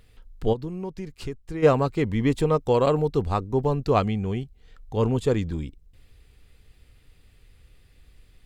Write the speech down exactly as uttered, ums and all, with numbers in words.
পদোন্নতির ক্ষেত্রে আমাকে বিবেচনা করার মতো ভাগ্যবান তো আমি নই। কর্মচারী দুই